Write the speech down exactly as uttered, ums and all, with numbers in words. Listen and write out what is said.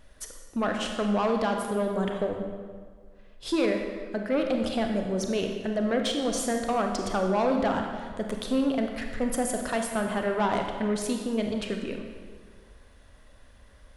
marched from Wali Dad's little mud home. Here, a great encampment was made, and the merchant was sent on to tell Wali Dad that the king and princess of Kaistan had arrived and were seeking an interview.